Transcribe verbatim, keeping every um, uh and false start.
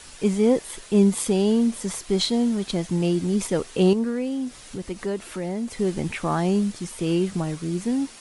Is this insane suspicion which has made me so angry with the good friends who have been trying to save my reason?